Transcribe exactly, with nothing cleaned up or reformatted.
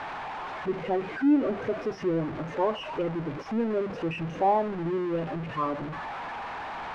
Mit Kalkül und Präzision erforscht er die Beziehungen zwischen Form, Linie und Farbe.